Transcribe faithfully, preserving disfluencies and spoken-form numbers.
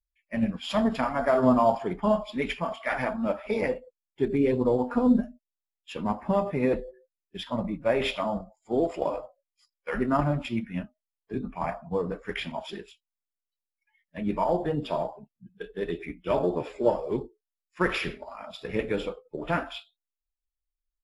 And in the summertime, I got to run all three pumps, and each pump's got to have enough head to be able to overcome that. So my pump head is going to be based on full flow, thirty-nine hundred G P M through the pipe, whatever that friction loss is. Now, you've all been taught that, that if you double the flow, friction-wise, the head goes up four times.